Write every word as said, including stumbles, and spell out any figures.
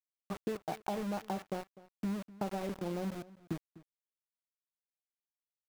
à Alma Ata, qui travaille dans l'industrie.